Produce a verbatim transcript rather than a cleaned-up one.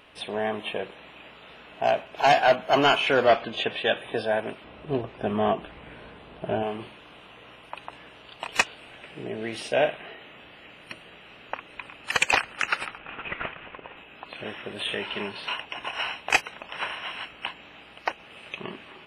It's a RAM chip. Uh, I, I, I'm not sure about the chips yet because I haven't looked them up. Um, let me reset. Sorry for the shakiness.